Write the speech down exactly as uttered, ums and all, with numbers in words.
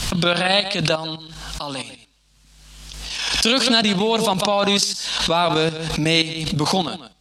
bereiken dan alleen. Terug naar die woorden van Paulus waar we mee begonnen.